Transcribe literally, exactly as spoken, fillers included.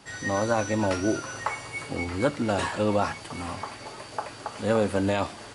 nó ra cái màu vụ rất là cơ bản cho nó. Đấy là về phần nèo.